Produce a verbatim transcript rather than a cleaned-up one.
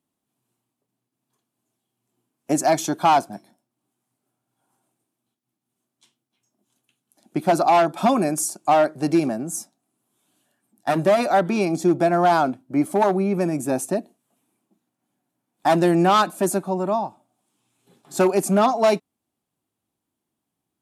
is extracosmic. Because our opponents are the demons, and they are beings who've been around before we even existed, and they're not physical at all. So it's not like